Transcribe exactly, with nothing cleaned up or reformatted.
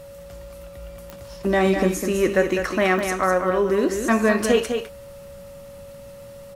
Now you can see that the clamps are a little loose. I'm going to take